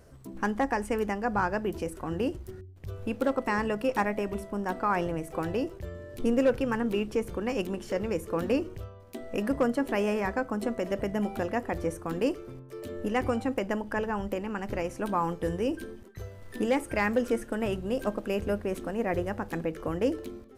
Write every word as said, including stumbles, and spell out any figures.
అంతా కలిసే విధంగా బాగా బీట్ చేసుకోండి. ఇప్పుడు ఒక ప్యాన్లోకి అర టేబుల్ స్పూన్ దాకా ఆయిల్ని వేసుకోండి. ఇందులోకి మనం బీట్ చేసుకున్న ఎగ్ మిక్చర్ని వేసుకోండి. ఎగ్ కొంచెం ఫ్రై అయ్యాక కొంచెం పెద్ద పెద్ద ముక్కలుగా కట్ చేసుకోండి. ఇలా కొంచెం పెద్ద ముక్కలుగా ఉంటేనే మనకి రైస్లో బాగుంటుంది. ఇలా స్క్రాంబుల్ చేసుకున్న ఎగ్ని ఒక ప్లేట్లోకి వేసుకొని రెడీగా పక్కన పెట్టుకోండి.